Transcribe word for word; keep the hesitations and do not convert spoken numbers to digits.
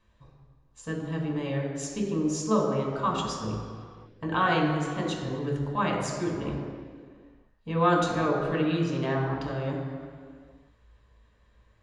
said the heavy Mayor, speaking slowly and cautiously, and eyeing his henchman with quiet scrutiny. "You want to go pretty easy now, I tell you."